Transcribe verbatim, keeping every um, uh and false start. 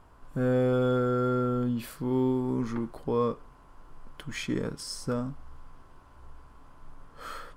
Euh, il faut, je crois, toucher à ça.